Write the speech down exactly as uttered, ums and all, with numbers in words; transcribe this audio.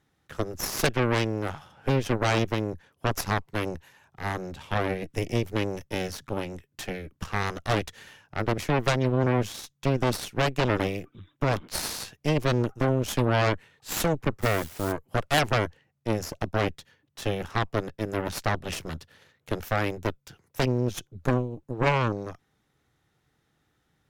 considering who's arriving, what's happening, and how the evening is going to pan out. And I'm sure venue owners do this regularly, but even those who are so prepared for whatever is about to happen in their establishment can find that things go wrong